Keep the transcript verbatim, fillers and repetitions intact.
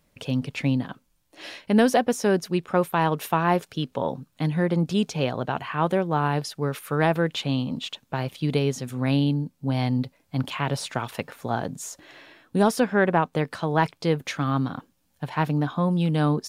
King Katrina. In those episodes, we profiled five people and heard in detail about how their lives were forever changed by a few days of rain, wind, and catastrophic floods. We also heard about their collective trauma of having the home you know